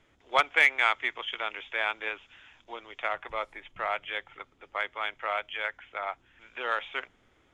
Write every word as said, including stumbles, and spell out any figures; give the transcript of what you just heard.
One thing uh, people should understand is when we talk about these projects, the, the pipeline projects, uh, there are certain